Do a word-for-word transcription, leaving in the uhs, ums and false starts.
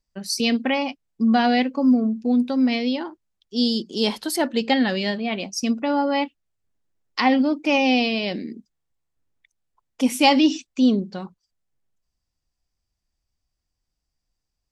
Siempre va a haber como un punto medio y, y esto se aplica en la vida diaria. Siempre va a haber algo que, que sea distinto.